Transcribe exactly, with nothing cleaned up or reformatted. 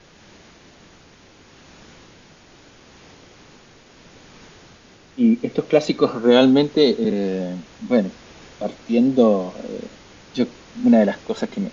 Y estos clásicos realmente, eh, bueno, partiendo, eh, yo, una de las cosas que me,